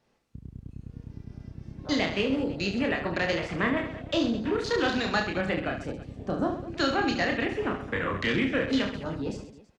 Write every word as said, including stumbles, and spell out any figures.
La tele, el vídeo, la compra de la semana e incluso los neumáticos del coche. Todo, todo a mitad de precio. ¿Pero qué dices? Lo que oyes.